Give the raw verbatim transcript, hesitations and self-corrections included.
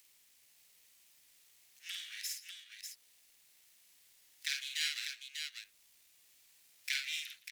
Nubes, nubes. Caminaba, caminaba. Camino,